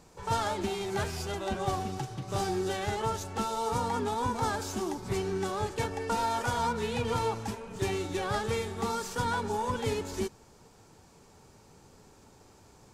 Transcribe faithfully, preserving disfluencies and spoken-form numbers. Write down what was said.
Πάλι να σε βρω, τον νερό στο όνομα σου πίνω και παραμιλώ και για λίγο σαν μου λείψει.